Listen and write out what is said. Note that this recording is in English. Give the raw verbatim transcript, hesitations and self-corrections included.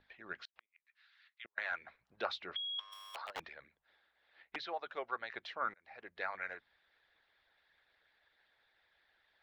Pyrrhic speed. He ran, Duster behind him. He saw the Cobra make a turn and headed down in a